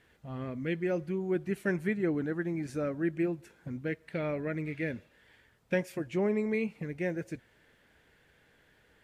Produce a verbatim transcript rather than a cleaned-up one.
Uh, maybe I'll do a different video when everything is uh, rebuilt and back uh, running again. Thanks for joining me, and again, that's it.